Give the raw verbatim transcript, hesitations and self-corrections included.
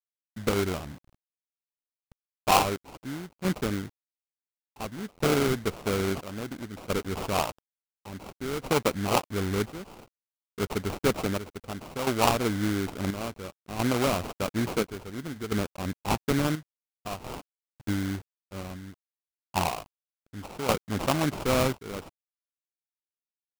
de five Steve Hinton, have you heard the phrase, or maybe even said it yourself, I'm spiritual but not religious? It's a description that has become so widely used in America and the West that researchers have even given it an acronym, S D M R. In short, when someone says that